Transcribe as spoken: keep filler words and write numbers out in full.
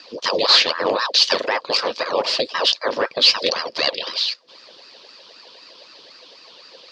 Internacionals de roques metamòrfiques o roques sedimentàries.